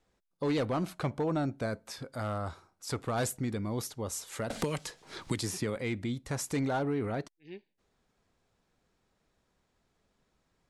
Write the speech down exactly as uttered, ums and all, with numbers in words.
Oh yeah, one component that uh, surprised me the most was Fretboard, which is your A B testing library, right? Mm-hmm.